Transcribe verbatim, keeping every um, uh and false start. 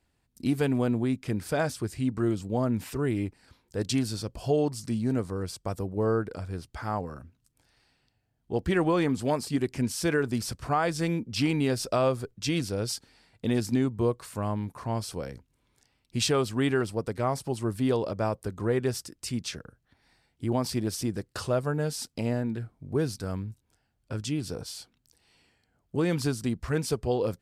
Even when we confess with Hebrews one three that Jesus upholds the universe by the word of his power. Well, Peter Williams wants you to consider the surprising genius of Jesus in his new book from Crossway. He shows readers what the Gospels reveal about the greatest teacher. He wants you to see the cleverness and wisdom of Jesus. Williams is the principal of